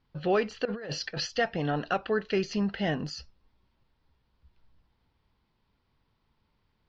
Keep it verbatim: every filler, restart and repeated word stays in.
avoids the risk of stepping on upward-facing pins.